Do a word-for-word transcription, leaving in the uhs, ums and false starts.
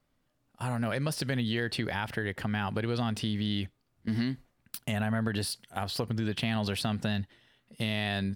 I don't know. It must have been a year or two after it had come out, but it was on T V. Mm-hmm. And I remember just, I was flipping through the channels or something, and